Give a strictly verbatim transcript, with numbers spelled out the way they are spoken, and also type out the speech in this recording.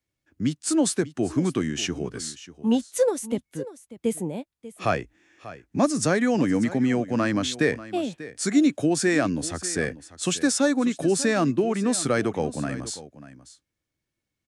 みっつのステップを踏むという手法です。みっつのステップですね。はい。まず材料の読み込みを行いまして、ええ、次に構成案の作成、そして最後に構成案通りのスライド化を行います。